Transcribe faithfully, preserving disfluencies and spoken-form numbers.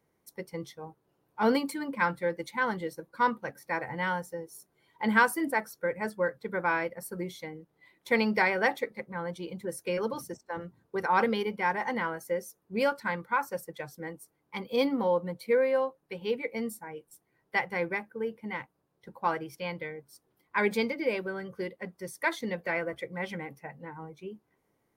its potential, only to encounter the challenges of complex data analysis, and how SensExpert has worked to provide a solution, turning dielectric technology into a scalable system with automated data analysis, real-time process adjustments, and in-mold material behavior insights that directly connect to quality standards. Our agenda today will include a discussion of dielectric measurement technology,